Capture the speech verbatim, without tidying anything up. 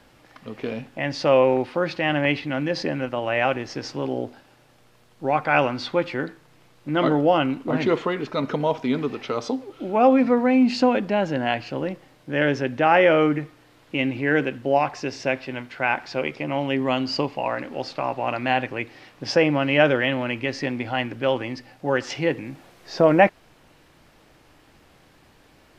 Okay. And so first animation on this end of the layout is this little Rock Island switcher. Number Are, one... Aren't you afraid it's going to come off the end of the trestle? Well, we've arranged so it doesn't, actually. There's a diode in here that blocks this section of track, so it can only run so far and it will stop automatically. The same on the other end when it gets in behind the buildings where it's hidden. So next